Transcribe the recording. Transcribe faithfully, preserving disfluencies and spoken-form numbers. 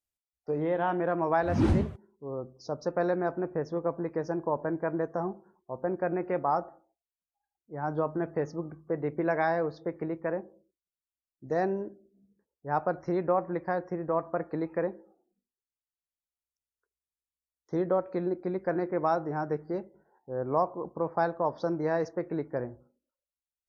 तो ये रहा मेरा मोबाइल स्क्रीन। तो सबसे पहले मैं अपने फेसबुक एप्लीकेशन को ओपन कर लेता हूँ। ओपन करने के बाद यहाँ जो अपने फेसबुक पे डीपी लगाया है उस पर क्लिक करें। देन यहाँ पर थ्री डॉट लिखा है, थ्री डॉट पर क्लिक करें। थ्री डॉट क्लिक क्लिक करने के बाद यहाँ देखिए लॉक प्रोफाइल का ऑप्शन दिया है, इस पर क्लिक करें।